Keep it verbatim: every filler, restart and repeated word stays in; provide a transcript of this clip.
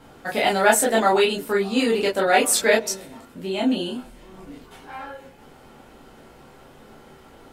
Okay, and the rest of them are waiting for you to get the right script via me.